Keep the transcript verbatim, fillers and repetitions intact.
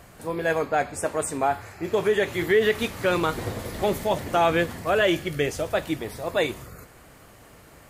Vou me levantar aqui, se aproximar. Então veja aqui, veja que cama confortável. Olha aí que benção, olha pra aqui, benção, olha pra aí.